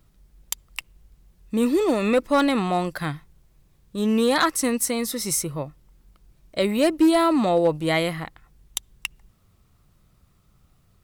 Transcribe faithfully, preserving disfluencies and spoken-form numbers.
Mihunu mmepɔ ne mmɔnka. Nnua atenten so sisi hɔ. Awia bia mmɔ wɔ beae ha.